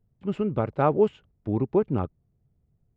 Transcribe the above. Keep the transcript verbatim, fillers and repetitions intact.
تمہِ سُند برتاو اوس پوٗرٕ پٲٹھۍ ناقابل